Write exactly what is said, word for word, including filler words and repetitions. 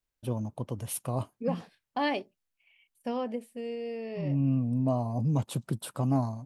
上のことですか？うわ、はい。そうでうす。ん、まあ、マチュピチュかな。